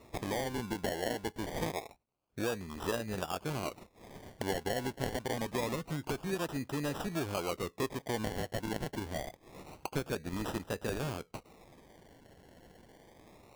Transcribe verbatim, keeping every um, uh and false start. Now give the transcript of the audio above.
إخلال بضوابط الشرع وميزان العفاف، وذلك عبر مجالات كثيرة تناسبها وتتفق مع طبيعتها كتدريس الفتيات